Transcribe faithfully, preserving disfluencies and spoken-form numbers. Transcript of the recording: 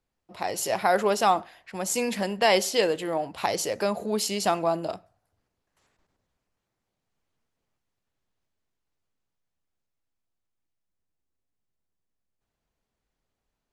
排泄，还是说像什么新陈代谢的这种排泄，跟呼吸相关的？